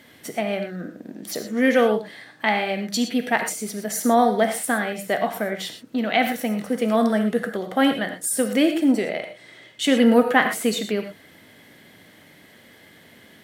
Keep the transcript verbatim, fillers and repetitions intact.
um, sort of rural um, G P practices with a small list size that offered, you know, everything, including online bookable appointments. So if they can do it, surely more practices should be able